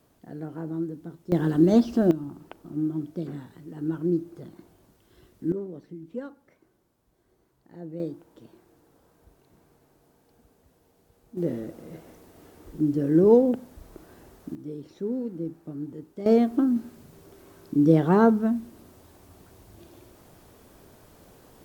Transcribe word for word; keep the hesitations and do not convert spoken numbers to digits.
Alors avant de partir à la messe, on, on montait la, la marmite, l'eau sur le fioc, avec de, de l'eau, des choux, des pommes de terre, des raves,